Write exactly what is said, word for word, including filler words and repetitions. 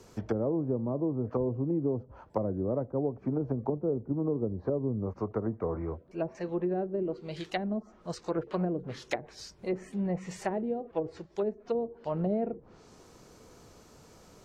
Esperados llamados de Estados Unidos para llevar a cabo acciones en contra del crimen organizado en nuestro territorio. La seguridad de los mexicanos nos corresponde a los mexicanos. Es necesario, por supuesto, poner